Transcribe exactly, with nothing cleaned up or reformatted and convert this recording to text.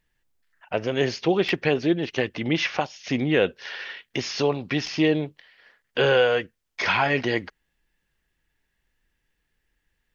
Also eine historische Persönlichkeit, die mich fasziniert, ist so ein bisschen äh, Karl der